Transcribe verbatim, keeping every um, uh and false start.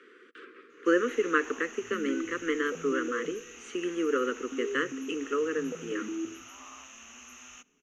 Podem afirmar que pràcticament cap mena de programari, sigui lliure o de propietat, inclou garantia.